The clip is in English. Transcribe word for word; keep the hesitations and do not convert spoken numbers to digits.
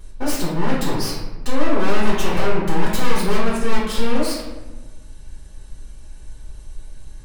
Mister Waters, do you know that your own daughter is one of the accused?